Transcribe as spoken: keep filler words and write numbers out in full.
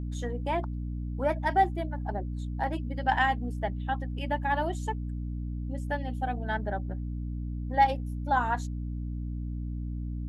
الشركات، ويا اتقبلت يا ما اتقبلتش، اديك بتبقى قاعد مستني حاطط ايدك على وشك مستني الفرج من عند ربنا. لا تطلع عشرة